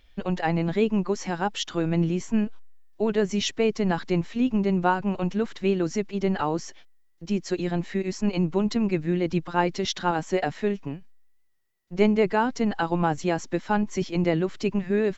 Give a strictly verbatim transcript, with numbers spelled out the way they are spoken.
und einen Regenguss herabströmen ließen, oder sie spähte nach den fliegenden Wagen und Luftvelocipeden aus, die zu ihren Füßen in buntem Gewühle die breite Straße erfüllten. Denn der Garten Aromasias befand sich in der luftigen Höhe